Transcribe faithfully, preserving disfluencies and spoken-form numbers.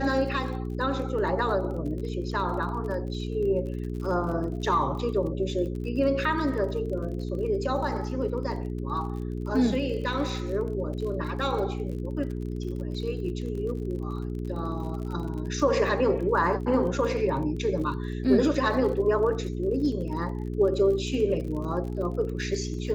当于他当时就来到了我们的学校，然后呢去呃找这种，就是因为他们的这个所谓的交换的机会都在美国，呃、嗯，所以当时我就拿到了去美国惠普的机会，所以以至于我的呃硕士还没有读完，因为我们硕士是两年制的嘛，我的硕士还没有读完，我只读了一年，我就去美国的惠普实习去